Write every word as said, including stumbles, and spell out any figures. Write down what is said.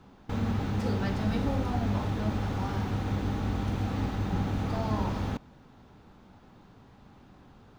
ถึงมันจะไม่พูดว่ามันบอกเรื่องแต่ว่าก็